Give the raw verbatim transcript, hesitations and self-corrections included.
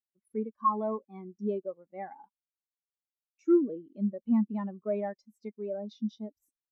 Frida Kahlo and Diego Rivera. Truly, in the pantheon of great artistic relationships,